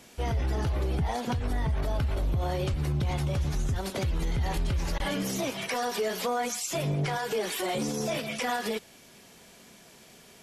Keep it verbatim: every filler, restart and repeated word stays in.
I'm sick of your voice, sick of your face, sick of it.